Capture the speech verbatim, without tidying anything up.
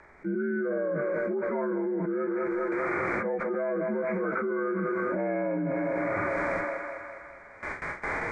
We uh, worked on it a little bit, helped it out as much as I could. Um,